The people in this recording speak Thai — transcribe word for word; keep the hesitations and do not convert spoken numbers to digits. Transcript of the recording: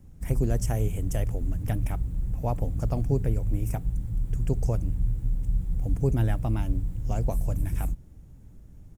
ให้คุณรัชชัยเห็นใจผมเหมือนกันครับเพราะว่าผมก็ต้องพูดประโยคนี้กับทุกๆคนผมพูดมาแล้วประมาณร้อยกว่าคนนะครับ